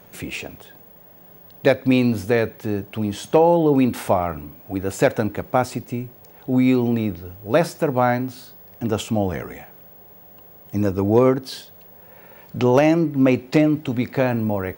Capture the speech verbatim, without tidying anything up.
efficient. That means that uh, to install a wind farm with a certain capacity, we will need less turbines and a small area. In other words, the land may tend to become more